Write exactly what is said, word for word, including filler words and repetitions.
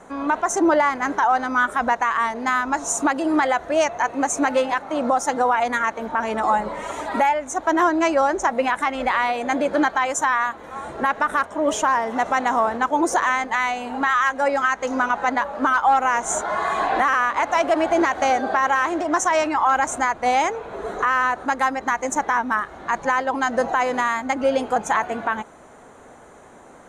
mapasimulan ang taon ng mga kabataan na mas maging malapit at mas maging aktibo sa gawain ng ating Panginoon. Dahil sa panahon ngayon, sabi nga kanina ay nandito na tayo sa napaka-crucial na panahon na kung saan ay maaagaw yung ating mga, mga oras na ito ay gamitin natin para hindi masayang yung oras natin at magamit natin sa tama at lalong nandun tayo na naglilingkod sa ating Panginoon.